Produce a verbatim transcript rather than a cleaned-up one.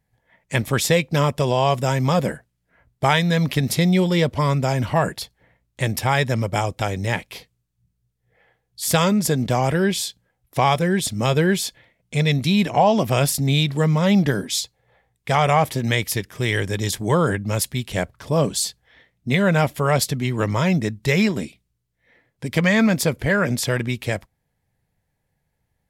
And forsake not the law of thy mother. Bind them continually upon thine heart, and tie them about thy neck. Sons and daughters, fathers, mothers, and indeed all of us need reminders. God often makes it clear that His word must be kept close, near enough for us to be reminded daily. The commandments of parents are to be kept